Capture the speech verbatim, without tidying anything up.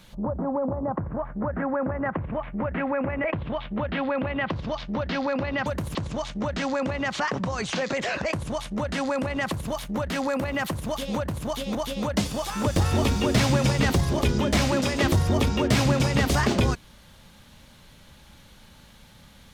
What doing when the what what doing when the what what doing when they what what doing when the what what doing when the what what doing when the fat boy stripping what what doing when the what what doing when the what what what what what what what what doing when the what what doing when the what what doing when the fat boy